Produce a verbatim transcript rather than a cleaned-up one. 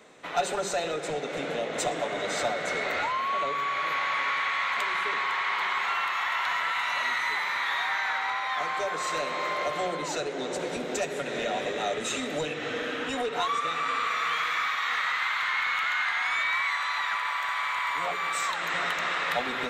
I just want to say hello to all the people on top on the side too. Hello. I've got to say, I've already said it once, but you definitely are the loudest. You win. You win hands down. Right. On with the